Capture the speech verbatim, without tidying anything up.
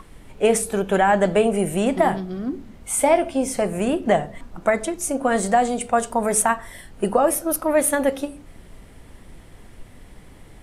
estruturada, bem vivida? Uhum. Sério que isso é vida? A partir de cinco anos de idade a gente pode conversar igual estamos conversando aqui.